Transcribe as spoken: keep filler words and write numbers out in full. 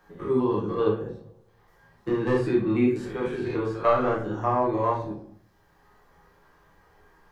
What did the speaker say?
approval of others. Unless we believe the scriptures, it was hard unto how we also